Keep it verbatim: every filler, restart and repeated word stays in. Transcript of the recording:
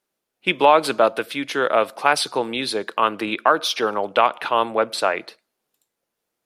He blogs about the future of classical music on the arts journal dot com website.